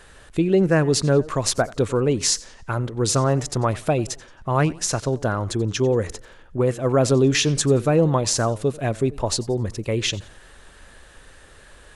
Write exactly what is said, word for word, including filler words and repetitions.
Feeling there was no prospect of release, and resigned to my fate, I settled down to endure it, with a resolution to avail myself of every possible mitigation.